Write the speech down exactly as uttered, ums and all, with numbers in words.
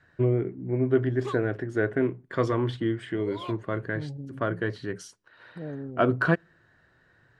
Bunu, bunu da bilirsen artık zaten kazanmış gibi bir şey oluyorsun. Farkı, Hı aç, hı. farkı açacaksın. Aynen öyle. Abi kaç